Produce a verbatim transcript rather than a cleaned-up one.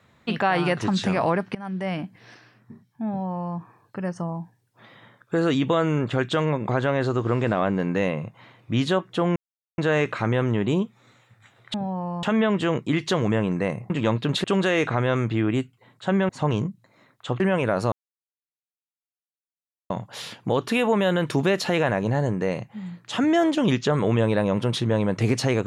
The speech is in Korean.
그러니까 이게 참 그렇죠. 되게 어렵긴 한데 어 그래서 그래서 이번 결정 과정에서도 그런 게 나왔는데 미접종자의 감염률이 어... 천 명 중 일 점 오 명인데 영 점 칠 종자의 감염 비율이 천 명 성인 접종 명이라서 뭐 어떻게 보면은 두 배 차이가 나긴 하는데 음. 천 명 중 일 점 오 명이랑 영 점 칠 명이면 되게 차이가